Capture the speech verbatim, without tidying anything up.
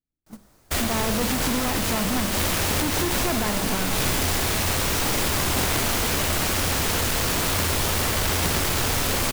Diabetes ᱨᱮᱭᱟᱜ ᱡᱟᱦᱟᱸ ᱪᱤᱠᱤᱛᱥᱟ ᱵᱟᱹᱱᱩᱜᱼᱟ᱾